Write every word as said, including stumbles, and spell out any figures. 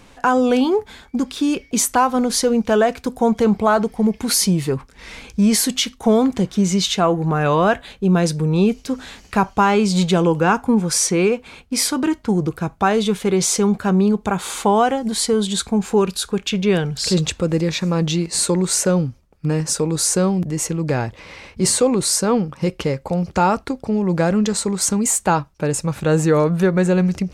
além do que estava no seu intelecto contemplado como possível. E isso te conta que existe algo maior e mais bonito, capaz de dialogar com você e, sobretudo, capaz de oferecer um caminho para fora dos seus desconfortos cotidianos. Que a gente poderia chamar de solução, né? Solução desse lugar. E solução requer contato com o lugar onde a solução está. Parece uma frase óbvia, mas ela é muito importante.